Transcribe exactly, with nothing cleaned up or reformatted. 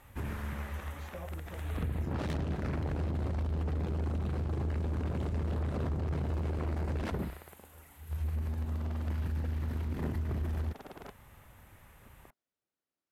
Stop in a couple of